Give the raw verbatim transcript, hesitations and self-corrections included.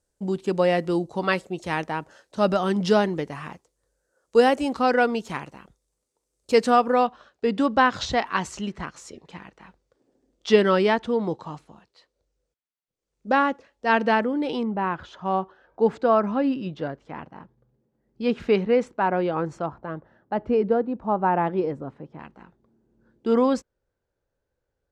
بود که باید به او کمک می کردم تا به آن جان بدهد. باید این کار را می کردم. کتاب را به دو بخش اصلی تقسیم کردم. جنایت و مکافات. بعد در درون این بخش ها گفتارهایی ایجاد کردم. یک فهرست برای آن ساختم و تعدادی پاورقی اضافه کردم. درست